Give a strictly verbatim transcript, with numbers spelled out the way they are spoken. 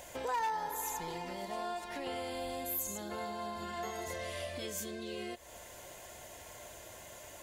Spirit of Christmas is in you.